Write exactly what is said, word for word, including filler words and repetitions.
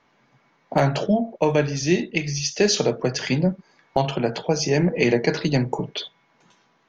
Un trou ovalisé existait sur la poitrine, entre la troisième et la quatrième côte.